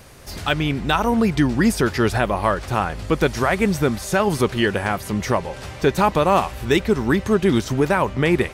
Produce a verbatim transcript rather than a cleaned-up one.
I mean, not only do researchers have a hard time, but the dragons themselves appear to have some trouble. To top it off, they could reproduce without mating.